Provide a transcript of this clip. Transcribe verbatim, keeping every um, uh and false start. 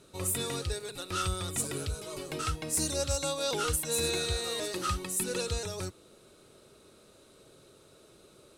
Ose o debe nana sirela we ose sirela we